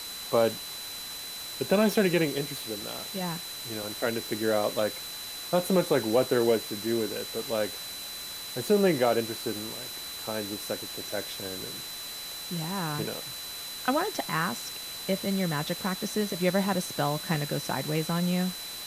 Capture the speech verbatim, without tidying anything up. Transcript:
But but then I started getting interested in that, Yeah. you know, and trying to figure out like not so much like what there was to do with it, but like I certainly got interested in like kinds of psychic protection and Yeah. you know. I wanted to ask if in your magic practices, have you ever had a spell kind of go sideways on you?